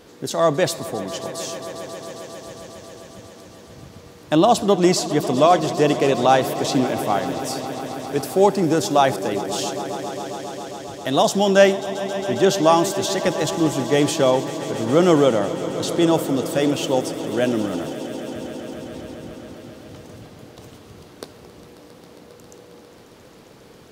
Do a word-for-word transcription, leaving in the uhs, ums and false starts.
These are our best performing slots. And last but not least, we have the largest dedicated live casino environment, with fourteen Dutch live tables. And last Monday, we just launched the second exclusive game show with Runner Runner, a spin-off from that famous slot, the Random Runner.